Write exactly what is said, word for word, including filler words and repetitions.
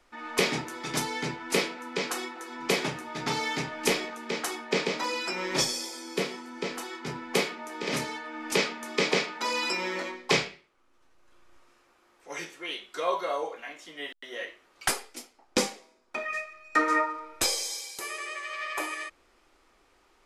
forty-three, Go-Go, nineteen eighty-eight.